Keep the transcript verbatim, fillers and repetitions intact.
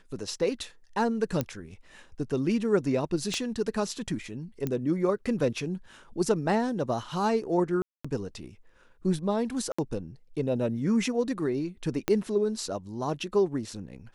for the state and the country that the leader of the opposition to the Constitution in the New York Convention was a man of a high order ability, whose mind was open in an unusual degree to the influence of logical reasoning.